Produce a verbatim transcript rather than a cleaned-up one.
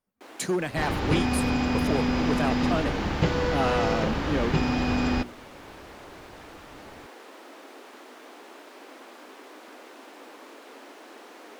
two and a half weeks before without punting. Uh, you know,